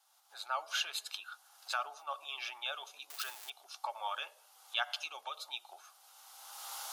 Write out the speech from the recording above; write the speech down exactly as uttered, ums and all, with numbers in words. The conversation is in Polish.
Znał wszystkich, zarówno inżynierów i urzędników komory, jak i robotników.